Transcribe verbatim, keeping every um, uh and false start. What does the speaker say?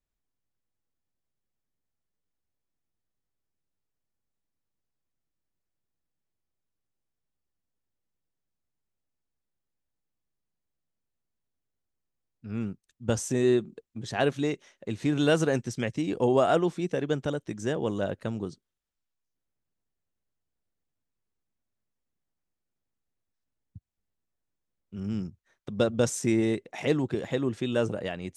مم. بس مش عارف ليه. الفيل الازرق انت سمعتيه؟ هو قالوا فيه تقريبا ثلاث اجزاء ولا كام جزء؟ امم. طب بس حلو ك- حلو الفيل الازرق يعني.